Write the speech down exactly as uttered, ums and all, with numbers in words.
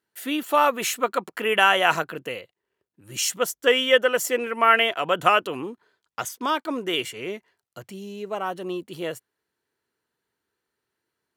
फीफाविश्वकप् क्रीडायाः कृते विश्वस्तरीयदलस्य निर्माणे अवधातुम् अस्माकं देशे अतीव राजनीतिः अस्ति।